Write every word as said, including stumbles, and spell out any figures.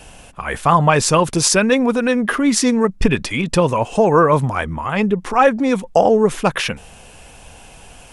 I found myself descending with an increasing rapidity till the horror of my mind deprived me of all reflection.